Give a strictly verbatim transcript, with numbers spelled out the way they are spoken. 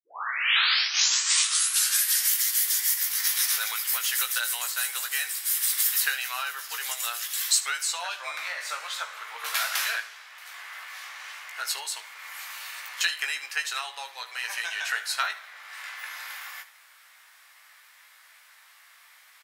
And then when, once you've got that nice angle again, you turn him over and put him on the smooth side. Right, and yeah, so we'll just have a quick look at that. Yeah. That's awesome. Gee, you can even teach an old dog like me a few new tricks, hey?